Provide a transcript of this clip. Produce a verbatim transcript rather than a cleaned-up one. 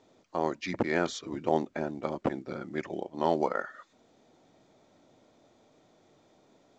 our G P S so we don't end up in the middle of nowhere.